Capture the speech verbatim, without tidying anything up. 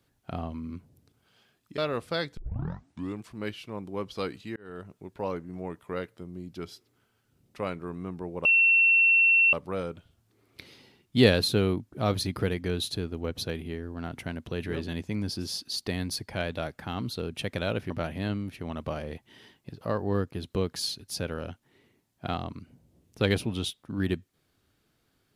Um, Matter of fact, the information on the website here would probably be more correct than me just trying to remember what I've read. Yeah, so obviously credit goes to the website here. We're not trying to plagiarize yep. anything. This is stan sakai dot com, so check it out if you're about him, if you want to buy his artwork, his books, et cetera. Um, so I guess we'll just read it